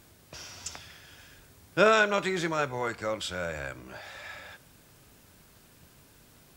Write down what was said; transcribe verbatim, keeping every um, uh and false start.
I'm not easy, my boy, can't say I am.